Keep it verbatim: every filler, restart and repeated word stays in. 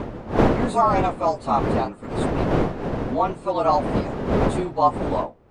Here's our N F L top ten for this week. one Philadelphia, two Buffalo,